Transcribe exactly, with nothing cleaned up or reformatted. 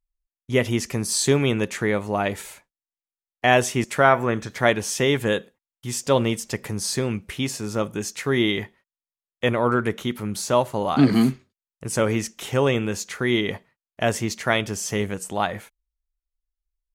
yet he's consuming the tree of life. As he's traveling to try to save it, he still needs to consume pieces of this tree in order to keep himself alive. Mm-hmm. And so he's killing this tree as he's trying to save its life.